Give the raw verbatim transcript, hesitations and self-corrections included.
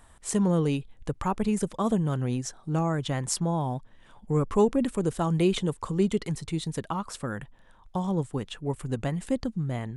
Similarly, the properties of other nunneries, large and small, were appropriated for the foundation of collegiate institutions at Oxford, all of which were for the benefit of men